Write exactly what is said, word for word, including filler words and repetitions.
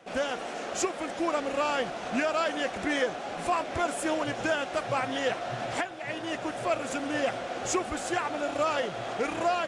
شوف الكرة من راين، يا راين يا كبير، فان بيرسي هو اللي بدا تبع مليح، حل عينيك وتفرج مليح، شوف اش يعمل الراين، الراين